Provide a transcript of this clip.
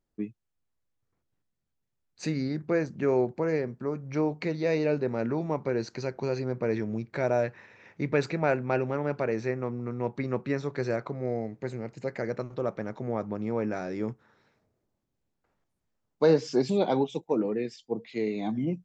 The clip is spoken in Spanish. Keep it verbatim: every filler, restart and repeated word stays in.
Uy, Sí, pues yo, por ejemplo, yo quería ir al de Maluma, pero es que esa cosa sí me pareció muy cara. Y pues que Mal- Maluma no me parece, no, no, no, pi- no pienso que sea como pues un artista que haga tanto la pena como Bad Bunny o Eladio. pues eso a gusto colores, porque a mí